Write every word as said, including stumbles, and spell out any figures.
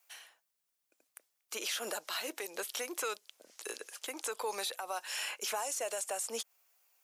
die ich schon dabei bin. Das klingt so, das klingt so komisch, aber ich weiß ja, dass das nicht